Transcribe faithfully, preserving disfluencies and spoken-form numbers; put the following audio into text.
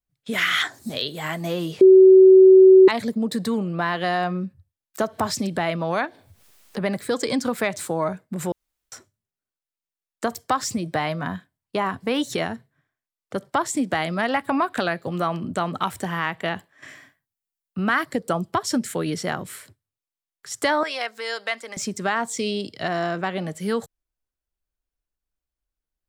Ja, nee, ja, nee. Eigenlijk moeten doen, maar um, dat past niet bij me, hoor. Daar ben ik veel te introvert voor, bijvoorbeeld. Dat past niet bij me. Ja, weet je, dat past niet bij me. Lekker makkelijk om dan, dan af te haken. Maak het dan passend voor jezelf. Stel, je bent in een situatie uh, waarin het heel goed